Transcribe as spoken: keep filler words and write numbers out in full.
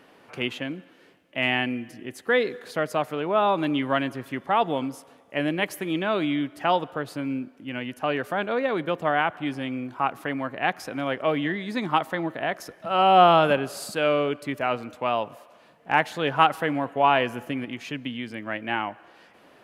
application. And it's great, it starts off really well, and then you run into a few problems. And the next thing you know, you tell the person, you know, you tell your friend, oh yeah, we built our app using Hot Framework X. And they're like, oh, you're using Hot Framework X? Oh, that is so two thousand twelve. Actually, Hot Framework Y is the thing that you should be using right now.